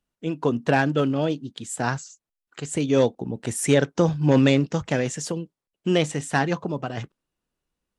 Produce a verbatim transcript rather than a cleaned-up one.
encontrando, ¿no? Y, y quizás, qué sé yo, como que ciertos momentos que a veces son necesarios como para